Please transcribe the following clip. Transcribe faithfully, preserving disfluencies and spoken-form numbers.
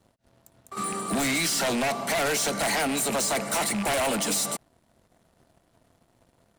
We shall not perish at the hands of a psychotic biologist.